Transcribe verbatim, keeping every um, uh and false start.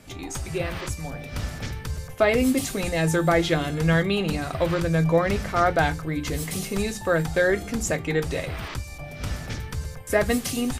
began this morning. Fighting between Azerbaijan and Armenia over the Nagorno-Karabakh region continues for a third consecutive day. seventeen